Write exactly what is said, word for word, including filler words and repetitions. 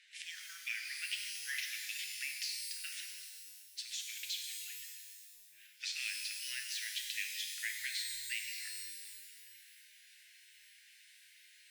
Besides, a blind search entails great risk. They need her.